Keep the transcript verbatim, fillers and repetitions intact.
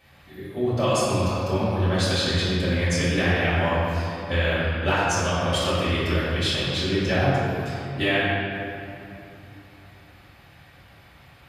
óta azt mondhatom, hogy a mesterséges intelligencia irányába, ö, látszanak most stratégiai törekvéseink. És ez így állt. Ugye